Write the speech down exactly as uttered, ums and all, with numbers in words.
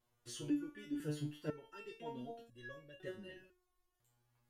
sont développées de façon totalement indépendante des langues maternelles.